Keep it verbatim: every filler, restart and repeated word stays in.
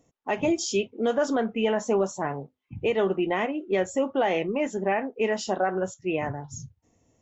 Aquell xic no desmentia la seua sang, era ordinari i el seu plaer més gran era xerrar amb les criades.